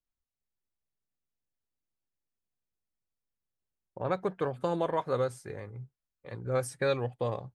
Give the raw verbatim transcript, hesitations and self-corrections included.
وانا كنت روحتها مره واحده بس يعني، يعني ده بس كده اللي روحتها.